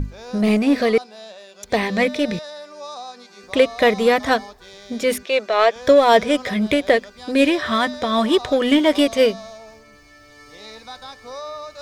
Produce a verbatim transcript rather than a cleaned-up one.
मैंने गलत स्पैमर के भी क्लिक कर दिया था, जिसके बाद तो आधे घंटे तक मेरे हाथ पांव ही फूलने लगे थे।